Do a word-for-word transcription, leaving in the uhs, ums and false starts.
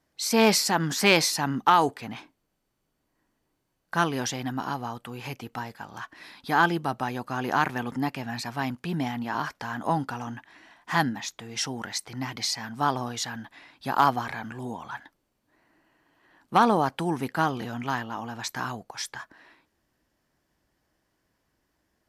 Seesam, seesam, aukene. Kallioseinämä avautui heti paikalla, ja Ali Baba, joka oli arvellut näkevänsä vain pimeän ja ahtaan onkalon, hämmästyi suuresti nähdessään valoisan ja avaran luolan. Valoa tulvi kallion laella olevasta aukosta,